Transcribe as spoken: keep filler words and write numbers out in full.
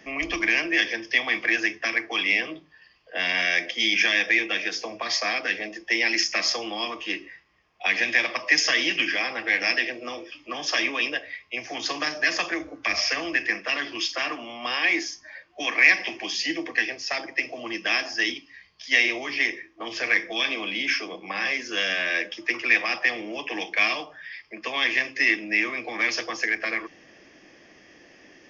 muito grande. A gente tem uma empresa que está recolhendo, uh, que já veio da gestão passada. A gente tem a licitação nova que a gente era para ter saído já, na verdade, a gente não, não saiu ainda em função da, dessa preocupação de tentar ajustar o mais correto possível, porque a gente sabe que tem comunidades aí que aí hoje não se recolhem o lixo, mas uh, que tem que levar até um outro local. Então, a gente, eu, em conversa com a secretária